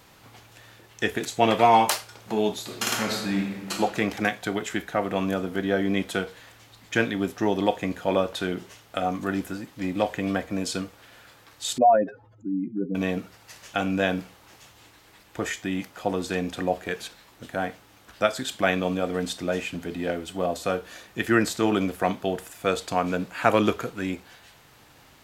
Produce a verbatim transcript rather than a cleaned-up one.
If it's one of our boards that has the lock-in connector, which we've covered on the other video, you need to gently withdraw the locking collar to um, relieve the, the locking mechanism, slide the ribbon in, and then push the collars in to lock it. Okay, that's explained on the other installation video as well. So if you're installing the front board for the first time, then have a look at the